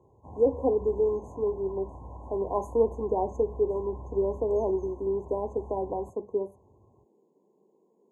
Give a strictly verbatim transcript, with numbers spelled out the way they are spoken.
Ya kara deliğin içine girmek, hani aslında tüm gerçekleri unutturuyorsa ve hani bildiğimiz gerçeklerden sapıyorsa.